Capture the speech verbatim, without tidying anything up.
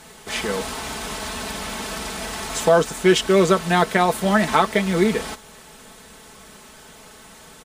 show. As far as the fish goes up now, California, how can you eat it?